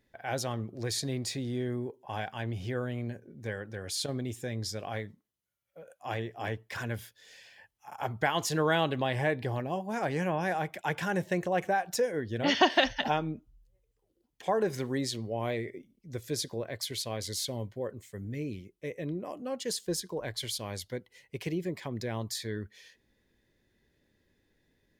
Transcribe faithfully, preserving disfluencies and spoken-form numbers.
As I'm listening to you, I, I'm hearing there there are so many things that I I I kind of I'm bouncing around in my head going, oh wow, you know, I I, I kind of think like that too, you know. Um, part of the reason why the physical exercise is so important for me, and not not just physical exercise, but it could even come down to